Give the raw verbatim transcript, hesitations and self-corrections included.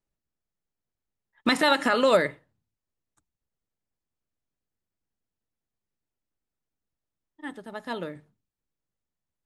Mas tava calor? Ah, então tava calor.